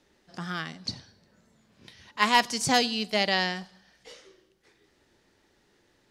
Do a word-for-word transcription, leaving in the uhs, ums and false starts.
behind. I have to tell you that uh,